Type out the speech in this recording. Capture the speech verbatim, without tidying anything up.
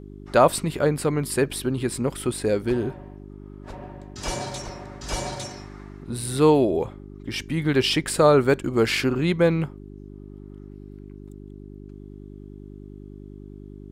darf es nicht einsammeln, selbst wenn ich es noch so sehr will. So. Gespiegeltes Schicksal wird überschrieben.